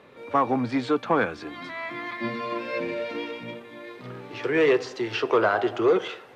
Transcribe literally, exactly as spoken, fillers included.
warum sie so teuer sind. Ich rühre jetzt die Schokolade durch.